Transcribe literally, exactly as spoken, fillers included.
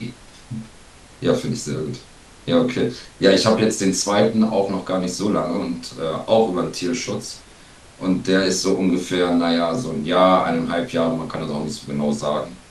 Ja, finde ich sehr gut. Ja, okay. Ja, ich habe jetzt den zweiten auch noch gar nicht so lange und äh, auch über den Tierschutz. Und der ist so ungefähr, naja, so ein Jahr, eineinhalb Jahre, man kann das auch nicht so genau sagen.